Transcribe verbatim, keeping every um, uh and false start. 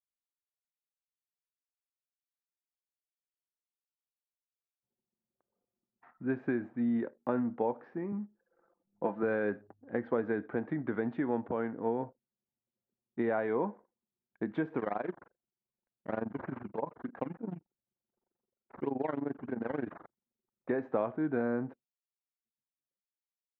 This is the unboxing of the X Y Z Printing DaVinci one point oh A I O. It just arrived, and this is the box it comes in. So what I'm going to do now is get started and